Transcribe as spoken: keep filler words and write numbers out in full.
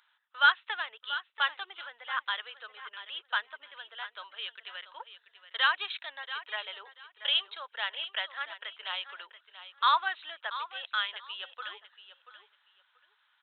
వాస్తవానికి పంతొమ్మిది వందల అరవై తొమ్మిది నుండి పంతొమ్మిది వందల తొంభై ఒకటి వరకు రాజేష్ ఖన్నా చిత్రాలలో ప్రేమ్ చోప్రానే ప్రధాన ప్రతినాయకుడు. ఆవాజ్ లో తప్పితే ఆయనకు ఎప్పుడు